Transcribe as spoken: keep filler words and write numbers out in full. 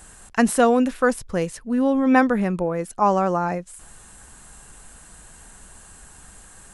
And so in the first place, we will remember him, boys, all our lives.